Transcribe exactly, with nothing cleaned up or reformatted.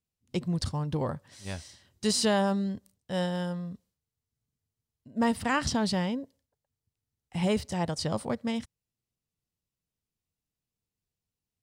ik moet gewoon door. Ja. Dus um, um, mijn vraag zou zijn, heeft hij dat zelf ooit meegemaakt?